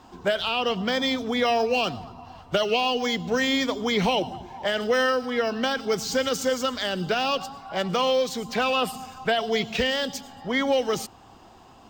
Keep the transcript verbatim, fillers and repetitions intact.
that out of many we are one, that while we breathe, we hope, and where we are met with cynicism and doubt and those who tell us that we can't, we will respond.